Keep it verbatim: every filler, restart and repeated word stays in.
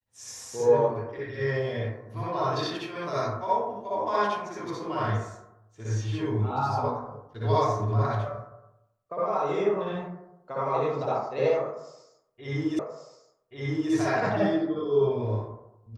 Pô, eh, vamos lá, deixa eu te perguntar, qual qual Batman que você gostou mais? Você assistiu dos quatro? Ah, Você gosta do Batman? Cavaleiro, né? Cavaleiros das Trevas. Isso, isso, aquele do